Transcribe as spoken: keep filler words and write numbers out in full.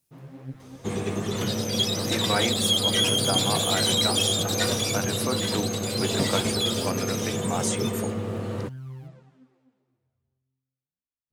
The wives of the Dama are, are referred to with the cultural honorary mass uniform.